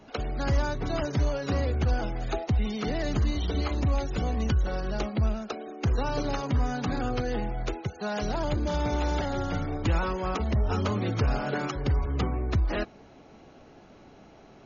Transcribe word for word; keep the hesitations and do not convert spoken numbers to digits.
na yatazoleka, siwezi shindwa soni salama, salama nawe, salama. Yawa, alomigara.